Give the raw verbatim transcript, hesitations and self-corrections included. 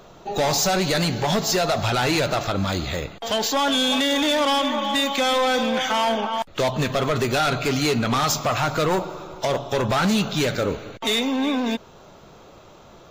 कौसर यानी बहुत ज्यादा भलाई अता फरमाई है। तो अपने परवरदिगार के लिए नमाज पढ़ा करो और कुर्बानी किया करो।